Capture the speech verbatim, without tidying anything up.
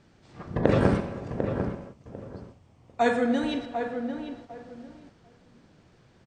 Over a million, over a million, over a million.